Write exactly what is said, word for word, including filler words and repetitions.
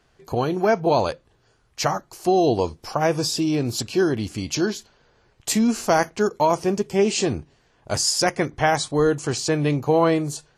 Bitcoin web wallet, chock full of privacy and security features, two-factor authentication, a second password for sending coins,